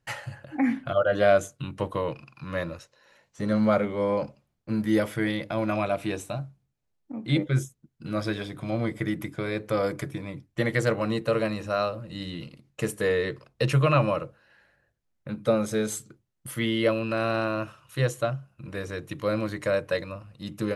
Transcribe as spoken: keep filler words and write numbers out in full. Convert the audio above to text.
Ahora ya es un poco menos. Sin embargo, un día fui a una mala fiesta Ok. y pues no sé, yo soy como muy crítico de todo, que tiene, tiene que ser bonito, organizado y que esté hecho con amor. Entonces fui a una fiesta de ese tipo de música de techno y tuve